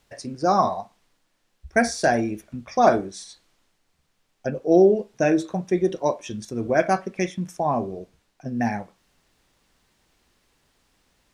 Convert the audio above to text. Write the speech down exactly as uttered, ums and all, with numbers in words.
settings are. Press Save and Close, and all those configured options for the Web Application Firewall are now